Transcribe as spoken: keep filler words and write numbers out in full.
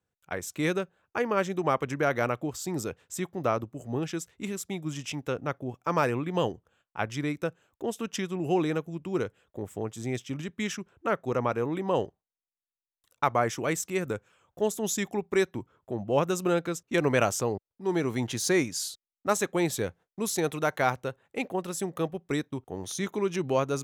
À esquerda, a imagem do mapa de B H na cor cinza, circundado por manchas e respingos de tinta na cor amarelo-limão. À direita, consta o título Rolê na Cultura, com fontes em estilo de picho na cor amarelo-limão. Abaixo à esquerda, consta um círculo preto, com bordas brancas e a numeração número vinte e seis. Na sequência, no centro da carta, encontra-se um campo preto com um círculo de bordas